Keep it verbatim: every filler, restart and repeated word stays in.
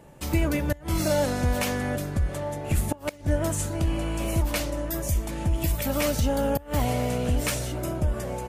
We remember you falling asleep, you close your eyes.